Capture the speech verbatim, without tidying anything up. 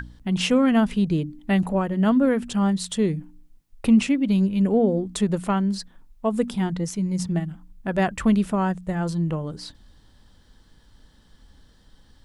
And sure enough he did, and quite a number of times too, contributing in all to the funds of the Countess in this manner, about twenty-five thousand dollars.